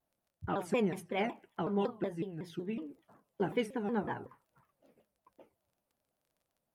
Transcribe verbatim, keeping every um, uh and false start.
Al seny estret, el mot designa sovint la festa de Nadal.